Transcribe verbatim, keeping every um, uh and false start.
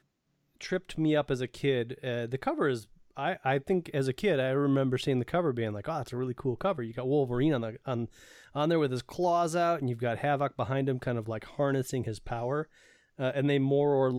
tripped me up as a kid. Uh, the cover is, I, I think as a kid, I remember seeing the cover being like, oh, that's a really cool cover. You got Wolverine on the on on there with his claws out, and you've got Havoc behind him kind of like harnessing his power. Uh, and they more or